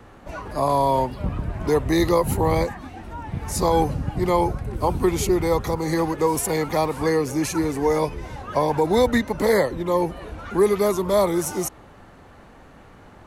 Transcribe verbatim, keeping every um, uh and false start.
Um, they're big up front. So, you know, I'm pretty sure they'll come in here with those same kind of players this year as well. Uh, but we'll be prepared, you know. Really doesn't matter. It's, it's